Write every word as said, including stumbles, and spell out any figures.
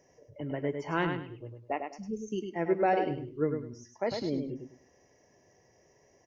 And by the time he went back to his seat, everybody in the room was questioning him.